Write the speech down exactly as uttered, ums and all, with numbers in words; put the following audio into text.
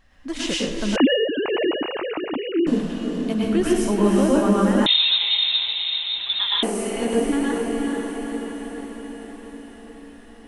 The ship Empress overheard one man